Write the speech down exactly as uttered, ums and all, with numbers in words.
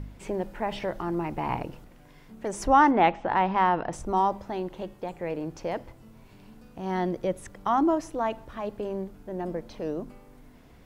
Seeing the pressure on my bag. For the swan necks, I have a small plain cake decorating tip, and it's almost like piping the number two.